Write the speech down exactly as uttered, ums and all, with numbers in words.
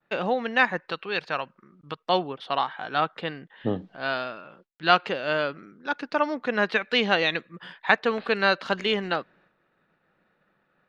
هو من ناحية التطوير ترى بتطور صراحة، لكن إمم. آآ لكن آمم لكن ترى ممكن إنها تعطيها يعني حتى ممكن إنها تخلّيه إنه